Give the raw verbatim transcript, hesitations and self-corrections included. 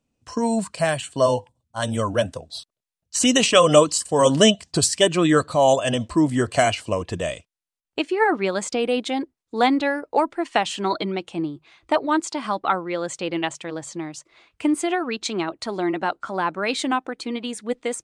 Prove cash flow on your rentals. See the show notes for a link to schedule your call and improve your cash flow today. If you're a real estate agent, lender, or professional in McKinney that wants to help our real estate investor listeners, consider reaching out to learn about collaboration opportunities with this